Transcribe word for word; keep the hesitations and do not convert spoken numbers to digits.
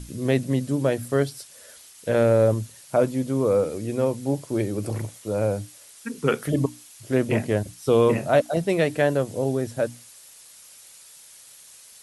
made me do my first, um, how do you do, uh, you know, book with, uh, Flipbook. Flipbook, Flipbook, yeah. yeah. So yeah. I, I think I kind of always had